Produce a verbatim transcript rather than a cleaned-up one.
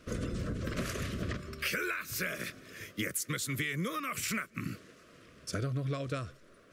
Klasse! Jetzt müssen wir ihn nur noch schnappen. Sei doch noch lauter.